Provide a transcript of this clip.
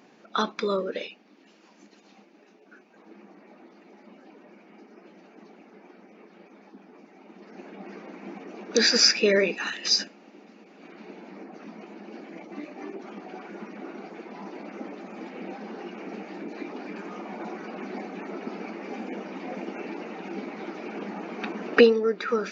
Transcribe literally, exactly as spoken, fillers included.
uploading. This is scary, guys. Being rude to her